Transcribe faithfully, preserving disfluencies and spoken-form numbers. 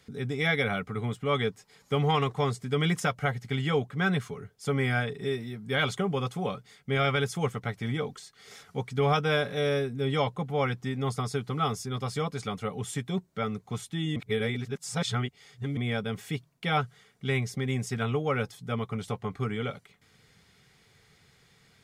det äger det här produktionsbolaget, de har någon konstig, de är lite så här practical joke-människor som är, jag älskar dem båda två, men jag är väldigt svår för practical jokes. Och då hade eh, Jakob varit i, någonstans utomlands, i något asiatiskt land tror jag, och sytt upp en kostym med en ficka längs med insidan låret där man kunde stoppa en purjolök.